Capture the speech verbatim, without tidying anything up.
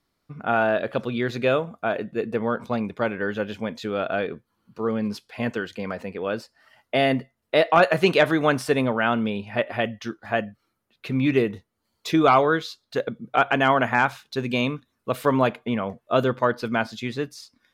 uh, a couple years ago. Uh, they, they weren't playing the Predators. I just went to a, a Bruins Panthers game, I think it was. And I, I think everyone sitting around me had, had, had commuted two hours to uh, an hour and a half to the game from like, you know, other parts of Massachusetts.